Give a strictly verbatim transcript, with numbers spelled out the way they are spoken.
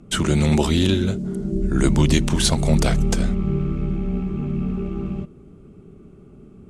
Sous le nombril, le bout des pouces en contact.